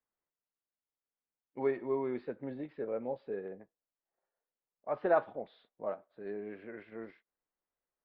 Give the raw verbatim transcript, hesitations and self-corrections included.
Oui, oui, oui, oui, cette musique, c'est vraiment, c'est, ah, c'est la France. Voilà. C'est, je, je,